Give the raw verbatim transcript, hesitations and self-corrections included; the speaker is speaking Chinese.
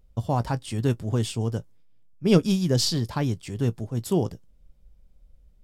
的话他绝对不会说的，没有意义的事他也绝对不会做的。